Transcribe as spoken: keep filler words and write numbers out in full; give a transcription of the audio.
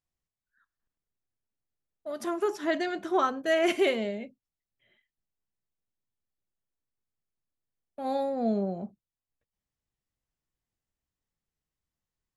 어, 장사 잘 되면 더 안 돼. 어,